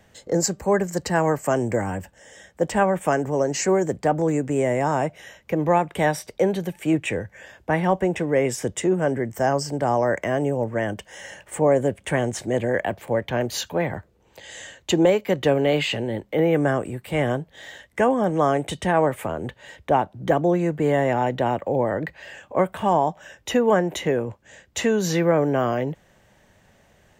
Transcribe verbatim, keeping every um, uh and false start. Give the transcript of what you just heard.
In support of the Tower Fund Drive, the Tower Fund will ensure that W B A I can broadcast into the future by helping to raise the two hundred thousand dollars annual rent for the transmitter at four Times Square. To make a donation in any amount you can, go online to tower fund dot w b a i dot org or call two one two, two zero nine,